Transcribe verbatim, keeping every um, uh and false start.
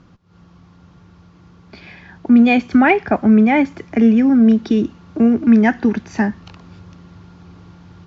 У меня есть майка, у меня есть lil mikey, у меня Турция.